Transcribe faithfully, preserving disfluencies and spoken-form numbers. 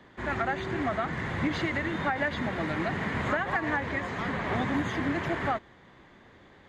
Araştırmadan bir şeyleri paylaşmamalarını, zaten herkes olduğumuz şu günde çok fazla